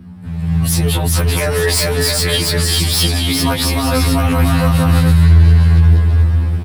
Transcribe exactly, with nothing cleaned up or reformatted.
Seems all together, so this keeps like